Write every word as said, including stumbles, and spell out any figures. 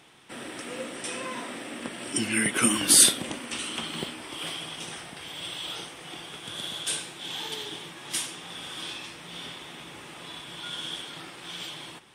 And here he comes.